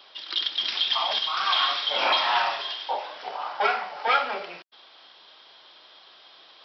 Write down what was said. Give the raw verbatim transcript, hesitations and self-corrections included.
Oh my God. When, when have you